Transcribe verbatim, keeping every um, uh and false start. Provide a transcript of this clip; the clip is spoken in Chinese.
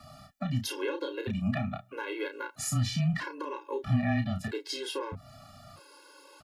那你主要的那个灵感的来源呢，是先看到了 OpenAI 的这个计算